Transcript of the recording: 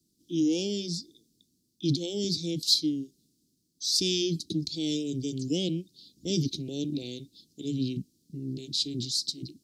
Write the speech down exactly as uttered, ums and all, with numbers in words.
you always, you'd always have to save, compile, and then run, or the command line, whenever you made changes to the